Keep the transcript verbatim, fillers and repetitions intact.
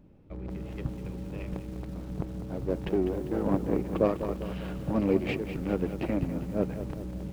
I've got two. I've got one at eight o'clock, one leadership, and another at ten, and another.